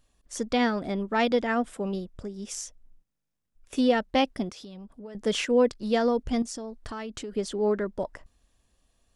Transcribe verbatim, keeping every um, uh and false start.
Sit down and write it out for me, please." Thea beckoned him with the short yellow pencil tied to his order book.